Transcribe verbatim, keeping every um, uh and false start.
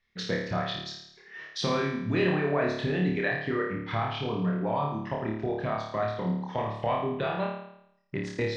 expectations. So where do we always turn to get accurate, impartial and reliable property forecasts based on quantifiable data? It's